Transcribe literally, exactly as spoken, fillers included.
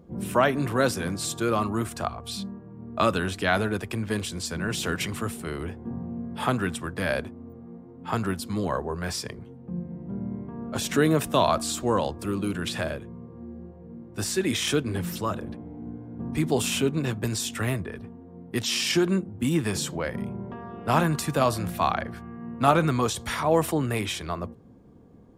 Frightened residents stood on rooftops. Others gathered at the convention center searching for food. Hundreds were dead. Hundreds more were missing. A string of thoughts swirled through Luter's head. The city shouldn't have flooded. People shouldn't have been stranded. It shouldn't be this way. Not in two thousand five. Not in the most powerful nation on the